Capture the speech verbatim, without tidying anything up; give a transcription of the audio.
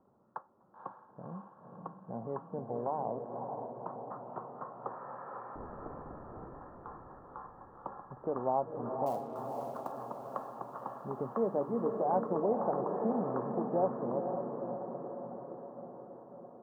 Okay. Now here's simple loud. Let's go to loud compress. You can see as I do this, the actual waveform is changing, it's adjusting it.